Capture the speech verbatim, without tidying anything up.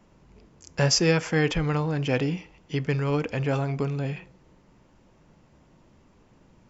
S A F Ferry Terminal and Jetty, Eben Road and Jalan Boon Lay.